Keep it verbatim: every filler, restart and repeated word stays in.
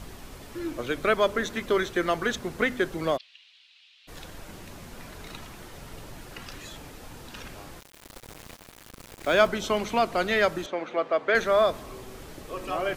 Als ik treba prišli, ktorí ste na blízku, príďte tu na. A ja by som šla, ta nie ja by som šla, ta beža. Ale